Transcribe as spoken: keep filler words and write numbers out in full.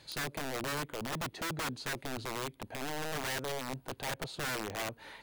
soaking a week, or maybe two good soakings a week, depending on the weather and the type of soil you have.